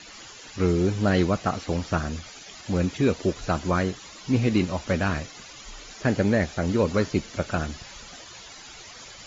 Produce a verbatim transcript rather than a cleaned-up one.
หรือในวัฏสงสารเหมือนเชือกผูกสัตว์ไว้มิให้ดิ้นออกไปได้ท่านจำแนกสังโยชน์ไว้สิบประการ